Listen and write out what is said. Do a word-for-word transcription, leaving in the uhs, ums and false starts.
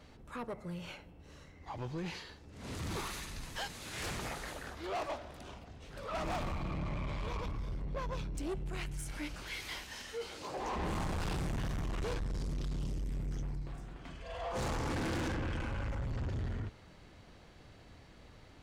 Probably. Probably? Deep breaths, Franklin.